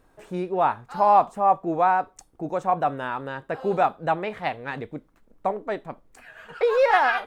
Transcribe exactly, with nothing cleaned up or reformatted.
พีกว่ะชอบชอบกูว่ากูก็ชอบดำน้ำนะแต่กูแบบดำไม่แข็งอ่ะเดี๋ยวกูต้องไปแบบไอ้เหี้ย